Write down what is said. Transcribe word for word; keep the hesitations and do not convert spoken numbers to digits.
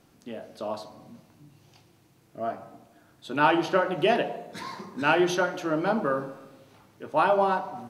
Yeah, it's awesome. All right. So now you're starting to get it. Now you're starting to remember, if I want